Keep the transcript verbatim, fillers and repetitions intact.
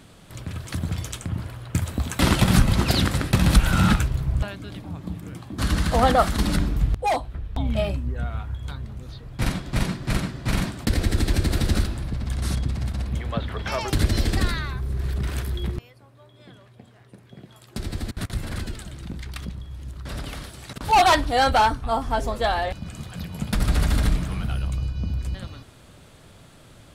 在这地方好奇怪。我看到，哇！哎呀，看你这手。You must recover. 我干，没办法，哦，他冲下来了。